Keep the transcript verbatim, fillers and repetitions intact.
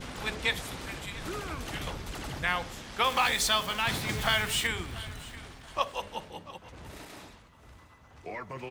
with gifts to now go and buy yourself a nice new pair of shoes. Orbital.